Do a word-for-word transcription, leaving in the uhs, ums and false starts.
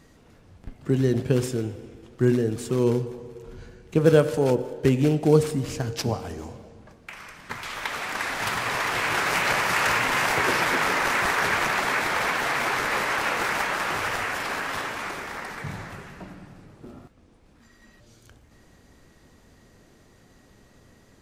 Brilliant person. Brilliant. So give it up for Bhekinkosi Hlatshwayo.